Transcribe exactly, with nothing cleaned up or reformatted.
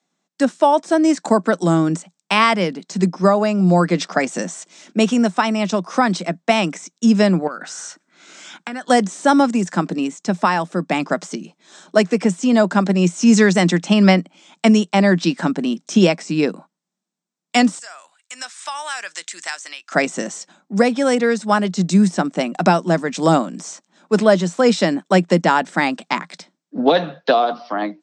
Defaults on these corporate loans added to the growing mortgage crisis, making the financial crunch at banks even worse. And it led some of these companies to file for bankruptcy, like the casino company Caesars Entertainment and the energy company T X U. And so, in the fallout of the two thousand eight crisis, regulators wanted to do something about leveraged loans with legislation like the Dodd-Frank Act. What Dodd-Frank